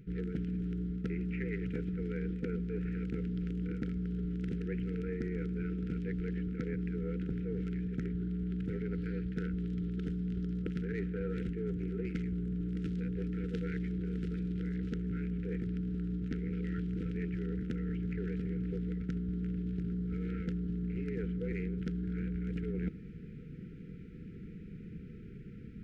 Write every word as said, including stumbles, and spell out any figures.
He changed it so that uh, this uh, originally and then uh, neglection got into it and so on, you see. They're in a past tense. Then he said, I still believe that this type of action is necessary for the United States. And in other words, not injure our security and so forth. Uh, he is waiting, I, I told him.